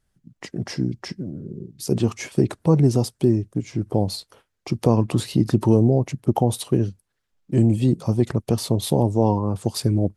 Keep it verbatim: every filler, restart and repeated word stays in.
Tu, tu, tu- c'est-à-dire tu fakes pas les aspects que tu penses. Tu parles tout ce qui est librement, tu peux construire une vie avec la personne sans avoir euh, forcément